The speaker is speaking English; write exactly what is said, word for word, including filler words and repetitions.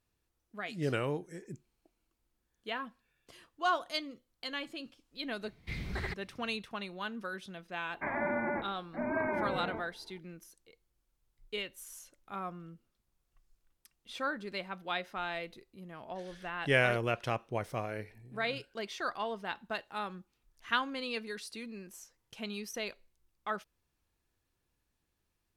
Right. You know? It, yeah. Well, and and I think, you know, the the twenty twenty-one version of that, um, for a lot of our students, it's, um, sure, do they have Wi-Fi, you know, all of that. Yeah, right? Laptop Wi-Fi. Right? Like, sure, all of that. But um, how many of your students can you say are